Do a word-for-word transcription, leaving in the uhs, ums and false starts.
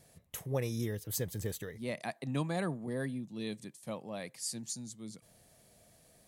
twenty years of Simpsons history. Yeah, no matter where you lived, it felt like Simpsons was